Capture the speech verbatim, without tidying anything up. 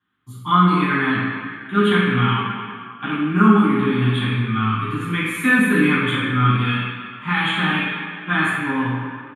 On the internet, go check them out. I don't know what you're doing at checking them out. It doesn't make sense that you haven't checked them out yet. Hashtag basketball